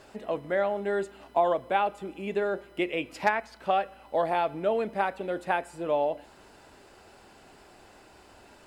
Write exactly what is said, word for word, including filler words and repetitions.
of Marylanders are about to either get a tax cut or have no impact on their taxes at all.